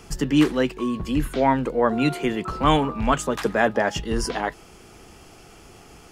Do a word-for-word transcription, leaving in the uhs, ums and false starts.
to be like a deformed or mutated clone, much like the Bad Batch is act